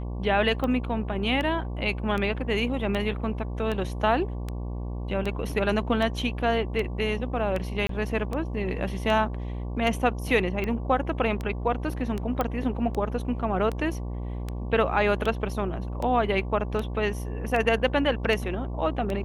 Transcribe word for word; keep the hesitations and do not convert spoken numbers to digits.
Ya hablé con mi compañera, eh, como amiga que te dijo, ya me dio el contacto del hostal. Ya hablé, co- estoy hablando con la chica de, de, de eso para ver si ya hay reservas, de, así sea, me da estas opciones. Hay de un cuarto, por ejemplo, hay cuartos que son compartidos, son como cuartos con camarotes, pero hay otras personas. O allá hay cuartos, pues, o sea, ya depende del precio, ¿no? O también hay